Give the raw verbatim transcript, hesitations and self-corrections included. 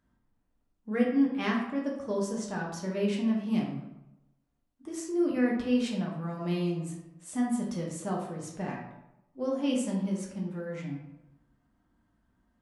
Written after the closest observation of him, this new irritation of Romayne's sensitive self-respect will hasten his conversion.